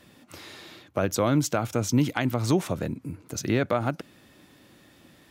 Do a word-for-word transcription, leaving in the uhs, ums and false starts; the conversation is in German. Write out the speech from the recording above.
Wald-Solms darf das nicht einfach so verwenden. Das Ehepaar hat